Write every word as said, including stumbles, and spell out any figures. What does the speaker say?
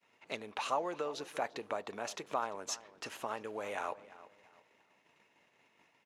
and empower those affected by domestic violence to find a way out.